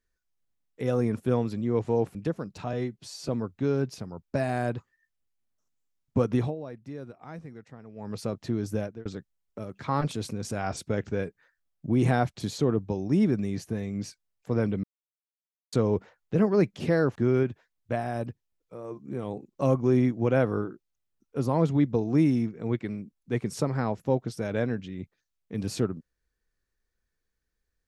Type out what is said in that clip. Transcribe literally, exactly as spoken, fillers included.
alien films and U F O from different types. Some are good, some are bad. But the whole idea that I think they're trying to warm us up to is that there's a, a consciousness aspect that we have to sort of believe in these things for them to. So they don't really care if good, bad, uh, you know, ugly, whatever. As long as we believe and we can, they can somehow focus that energy into sort of